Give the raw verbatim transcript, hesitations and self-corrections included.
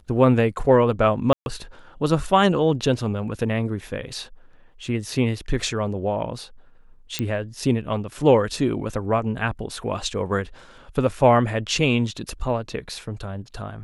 The one they quarreled about most was a fine old gentleman with an angry face. She had seen his picture on the walls. She had seen it on the floor, too, with a rotten apple squashed over it, for the farm had changed its politics from time to time.